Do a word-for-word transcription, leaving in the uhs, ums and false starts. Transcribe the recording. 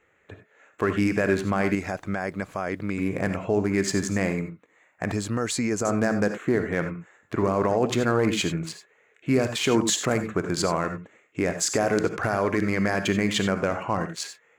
For he that is mighty hath magnified me, and holy is his name, and his mercy is on them that fear him throughout all generations. He hath showed strength with his arm, he hath scattered the proud in the imagination of their hearts.